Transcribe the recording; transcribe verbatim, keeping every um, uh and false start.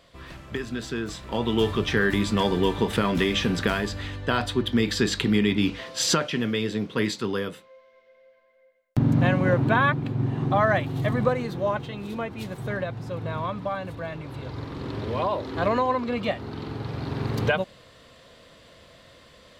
Businesses, all the local charities and all the local foundations, guys, that's what makes this community such an amazing place to live. And we're back. All right, everybody is watching. You might be the third episode now. I'm buying a brand new vehicle. Wow. I don't know what I'm gonna get. Def